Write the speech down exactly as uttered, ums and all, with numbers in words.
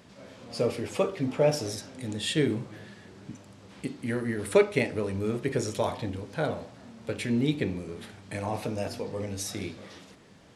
So if your foot compresses in the shoe, it, your, your foot can't really move because it's locked into a pedal, but your knee can move, and often that's what we're going to see.